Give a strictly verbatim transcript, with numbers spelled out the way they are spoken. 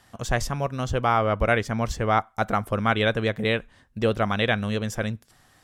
O sea, ese amor no se va a evaporar, ese amor se va a transformar y ahora te voy a querer de otra manera, no voy a pensar en